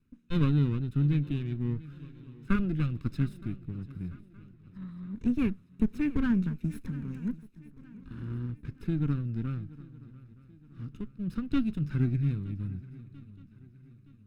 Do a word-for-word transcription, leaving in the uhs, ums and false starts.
아 맞아요, 완전 전쟁 게임이고 사람들이랑 같이 할 수도 있고 막 그래요. 아, 이게 배틀그라운드랑 비슷한 거예요? 아 배틀그라운드랑 아, 조금 성격이 좀 다르긴 해요 이거는.